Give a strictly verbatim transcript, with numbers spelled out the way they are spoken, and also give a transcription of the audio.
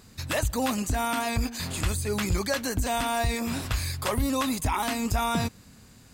Let's go on time. You know say we no get the time. Curry no be time, time.